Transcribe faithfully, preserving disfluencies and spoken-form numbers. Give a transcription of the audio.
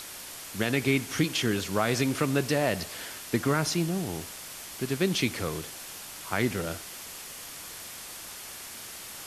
Renegade preachers rising from the dead, the grassy knoll, the Da Vinci Code, Hydra.